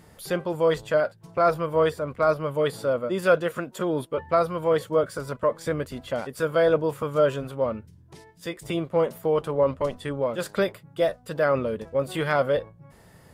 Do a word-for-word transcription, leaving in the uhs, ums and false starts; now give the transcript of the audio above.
Simple Voice Chat, Plasma Voice, and Plasma Voice Server. These are different tools, but Plasma Voice works as a proximity chat. It's available for versions one, sixteen point four to one point two one. Just click Get to download it. Once you have it,